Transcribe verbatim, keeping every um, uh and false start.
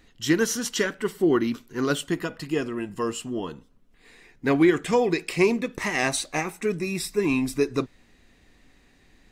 Genesis chapter forty, and let's pick up together in verse one. Now we are told it came to pass after these things that the